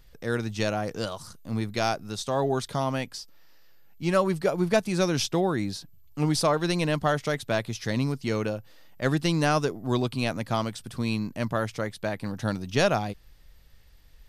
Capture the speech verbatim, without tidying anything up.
Heir to the Jedi, ugh. And we've got the Star Wars comics. You know, we've got we've got these other stories. And we saw everything in Empire Strikes Back, his training with Yoda. Everything now that we're looking at in the comics between Empire Strikes Back and Return of the Jedi.